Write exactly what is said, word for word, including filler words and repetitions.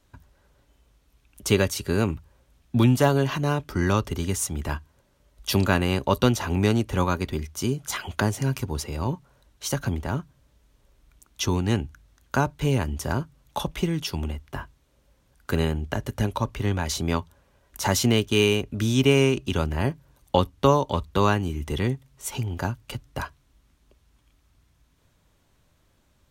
제가 지금 문장을 하나 불러드리겠습니다. 중간에 어떤 장면이 들어가게 될지 잠깐 생각해 보세요. 시작합니다. 존은 카페에 앉아 커피를 주문했다. 그는 따뜻한 커피를 마시며 자신에게 미래에 일어날 어떠어떠한 일들을 생각했다.